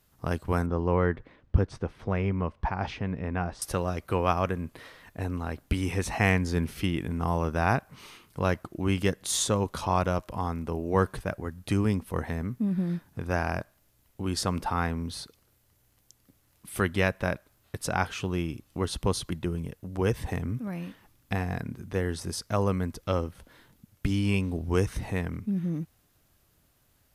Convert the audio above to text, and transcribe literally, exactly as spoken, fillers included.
Like when the Lord puts the flame of passion in us to like go out and, and like be his hands and feet and all of that. Like we get so caught up on the work that we're doing for him mm-hmm. that we sometimes forget that it's actually, we're supposed to be doing it with him. Right. And there's this element of being with him mm-hmm.